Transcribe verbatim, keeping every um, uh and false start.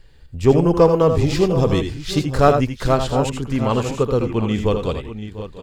যৌন কামনা ভীষণভাবে শিক্ষা, দীক্ষা, সংস্কৃতি, মানসিকতার উপর নির্ভর করে।